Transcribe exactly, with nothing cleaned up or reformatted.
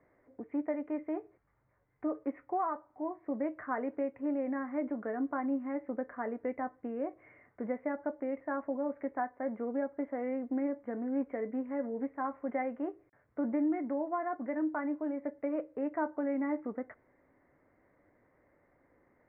उसी तरीके से तो इसको आपको सुबह खाली पेट ही लेना है। जो गर्म पानी है सुबह खाली पेट आप पिए तो जैसे आपका पेट साफ होगा उसके साथ साथ जो भी आपके शरीर में जमी हुई चर्बी है वो भी साफ हो जाएगी। तो दिन में दो बार आप गर्म पानी को ले सकते हैं। एक आपको लेना है सुबह